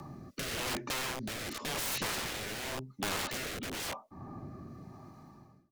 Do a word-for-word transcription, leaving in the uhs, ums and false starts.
était des francières de l'arrière droit.